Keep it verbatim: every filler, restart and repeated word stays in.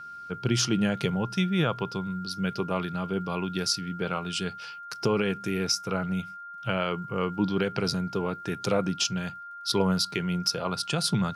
prišli nejaké motívy a potom sme to dali na web a ľudia si vyberali, že ktoré tie strany budú reprezentovať tie tradičné slovenské mince. Ale z času na